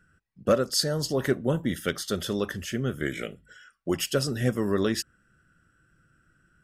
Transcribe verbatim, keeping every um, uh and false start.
But it sounds like it won't be fixed until the consumer version, which doesn't have a release